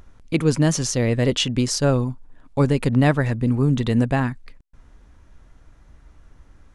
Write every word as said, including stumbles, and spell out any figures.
It was necessary that it should be so, or they could never have been wounded in the back.